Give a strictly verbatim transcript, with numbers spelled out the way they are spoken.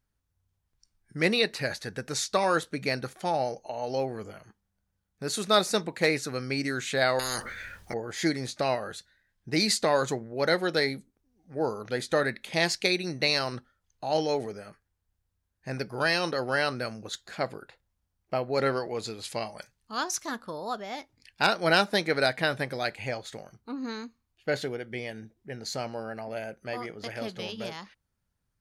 Many attested that the stars began to fall all over them. This was not a simple case of a meteor shower or shooting stars. These stars, or whatever they were, they started cascading down all over them, and the ground around them was covered by whatever it was that was falling. Well, that's kind of cool, I bet. I, when I think of it, I kind of think of like a hailstorm. Mm-hmm. Especially with it being in the summer and all that. Maybe well, it was a hailstorm. Could be, but yeah.